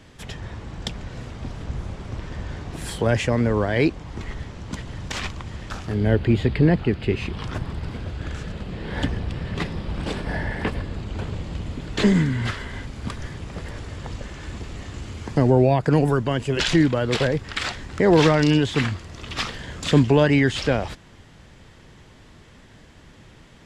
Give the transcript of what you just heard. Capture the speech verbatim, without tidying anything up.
Flesh on the right, and another piece of connective tissue. And we're walking over a bunch of it too, by the way. Here we're running into some some bloodier stuff.